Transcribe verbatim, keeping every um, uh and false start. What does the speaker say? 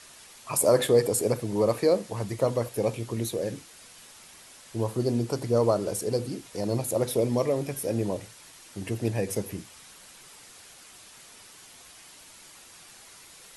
هسألك شوية أسئلة في الجغرافيا وهديك أربع اختيارات لكل سؤال. المفروض إن أنت تجاوب على الأسئلة دي، يعني أنا هسألك سؤال مرة وأنت تسألني مرة ونشوف مين هيكسب فيه.